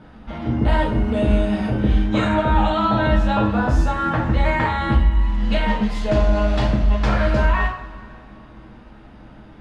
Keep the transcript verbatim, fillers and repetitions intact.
You are always up by something, get sure.